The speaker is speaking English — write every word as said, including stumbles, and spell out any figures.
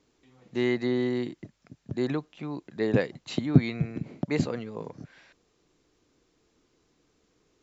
they they they look you they like cheat you in based on your